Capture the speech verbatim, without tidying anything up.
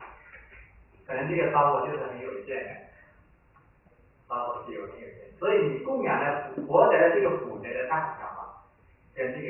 可能这个烧火就是很有限，烧火是有很有限，所以你供养的佛德的这个福德的大小啊，跟这个